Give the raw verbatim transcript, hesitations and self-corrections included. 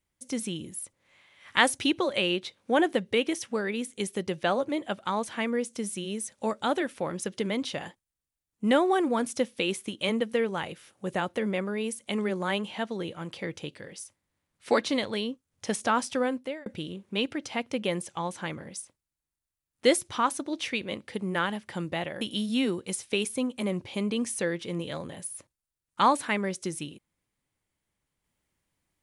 disease. As people age, one of the biggest worries is the development of Alzheimer's disease or other forms of dementia. No one wants to face the end of their life without their memories and relying heavily on caretakers. Fortunately, testosterone therapy may protect against Alzheimer's. This possible treatment could not have come better. The E U is facing an impending surge in the illness. Alzheimer's disease.